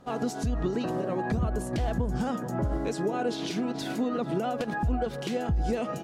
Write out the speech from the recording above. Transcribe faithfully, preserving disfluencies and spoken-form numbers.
Others still believe that our God is able, huh? That's what is truth, full of love and full of care, yeah.